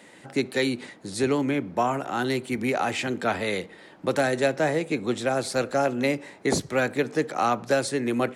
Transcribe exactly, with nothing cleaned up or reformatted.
के कई जिलों में बाढ़ आने की भी आशंका है। बताया जाता है कि गुजरात सरकार ने इस प्राकृतिक आपदा से निमट